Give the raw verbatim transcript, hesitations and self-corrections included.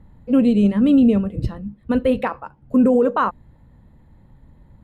ดูดีๆนะไม่มีเมลมาถึงฉันมันตีกลับอ่ะคุณดูหรือเปล่า